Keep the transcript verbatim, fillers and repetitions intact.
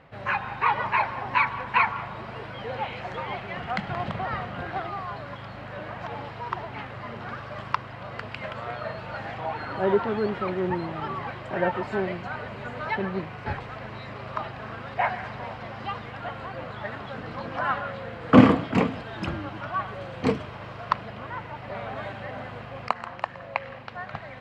Ah, elle est pas bonne sur le nez. Elle a fait son... quel but.